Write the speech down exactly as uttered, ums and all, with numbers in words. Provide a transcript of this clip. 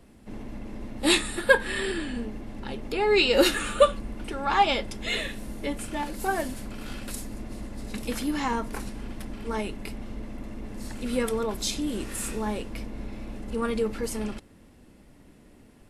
I dare you. Try it. It's that fun. If you have, like, if you have little cheats, like, you want to do a person in a